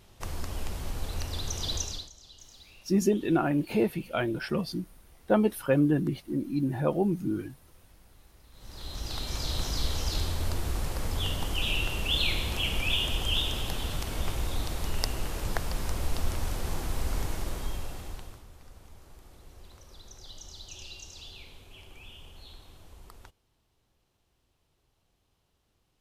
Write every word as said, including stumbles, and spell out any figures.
Sie sind in einen Käfig eingeschlossen, damit Fremde nicht in ihnen herumwühlen.